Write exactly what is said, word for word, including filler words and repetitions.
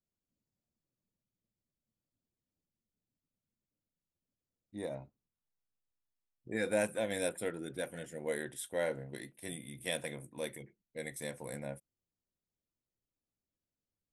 Yeah. Yeah, that I mean that's sort of the definition of what you're describing, but can you you can't think of like a, an example in that.